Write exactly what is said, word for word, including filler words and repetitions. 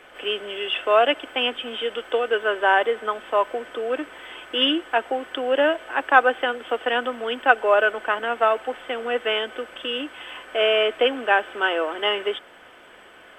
crise em Juiz de Fora, que tem atingido todas as áreas, não só a cultura, e a cultura acaba sendo, sofrendo muito agora no Carnaval por ser um evento que é, tem um gasto maior, né?